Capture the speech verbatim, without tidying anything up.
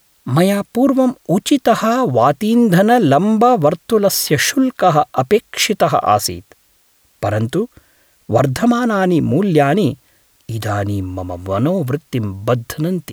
मया पूर्वम् उचितः वातीन्धनलम्बवर्तुलस्य शुल्कः अपेक्षितः आसीत्, परन्तु वर्धमानानि मूल्यानि इदानीं मम मनोवृत्तिं बध्नन्ति।